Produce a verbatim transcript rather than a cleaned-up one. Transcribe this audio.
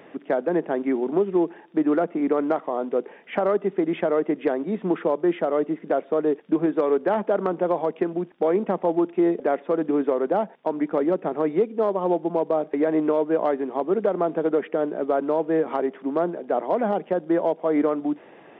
کردن تنگه هرمز رو به دولت ایران نخواهند داد. شرایط فعلی شرایط جنگی است، مشابه شرایطی که در سال دو هزار و ده در منطقه حاکم بود، با این تفاوت که در سال دو هزار و ده آمریکایی‌ها تنها یک ناو هواپیمابر یعنی ناو آیزنهاور رو در منطقه داشتن و ناو هری ترومن در حال حرکت به آب‌های ایران بود.